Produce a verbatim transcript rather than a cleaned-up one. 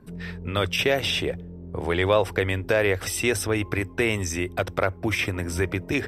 но чаще выливал в комментариях все свои претензии от пропущенных запятых